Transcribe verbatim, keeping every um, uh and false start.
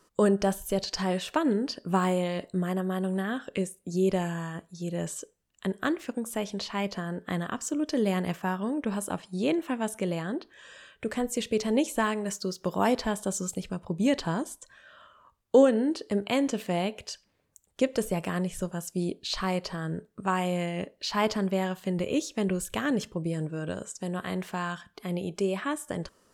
Und das ist ja total spannend, weil meiner Meinung nach ist jeder, jedes in Anführungszeichen Scheitern eine absolute Lernerfahrung. Du hast auf jeden Fall was gelernt. Du kannst dir später nicht sagen, dass du es bereut hast, dass du es nicht mal probiert hast. Und im Endeffekt gibt es ja gar nicht sowas wie Scheitern, weil Scheitern wäre, finde ich, wenn du es gar nicht probieren würdest. Wenn du einfach eine Idee hast, ein